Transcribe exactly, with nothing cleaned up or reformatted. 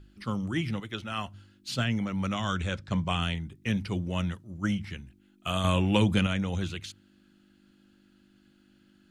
term regional because now Sangamon and Menard have combined into one region. Uh, Logan, I know, has ex-